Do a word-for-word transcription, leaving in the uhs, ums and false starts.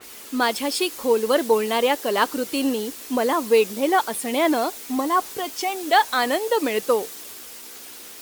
माझ्याशी खोलवर बोलणाऱ्या कलाकृतींनी मला वेढलेलं असण्यानं मला प्रचंड आनंद मिळतो.